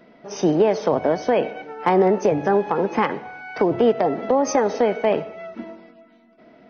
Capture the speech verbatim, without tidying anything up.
企业所得税，还能减征房产、土地等多项税费。